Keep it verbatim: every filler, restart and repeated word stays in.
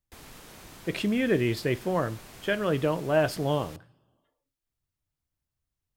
The communities they form generally don't last long.